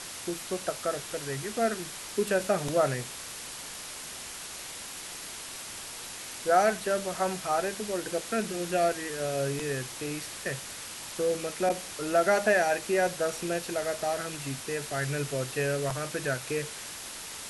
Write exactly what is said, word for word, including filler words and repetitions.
कुछ तो टक्कर अक्कर देगी, पर कुछ ऐसा हुआ नहीं यार। जब हम हारे थे वर्ल्ड कप में दो हजार ये तेईस में, तो मतलब लगा था यार कि यार दस मैच लगातार हम जीते, फाइनल पहुंचे, वहां पे जाके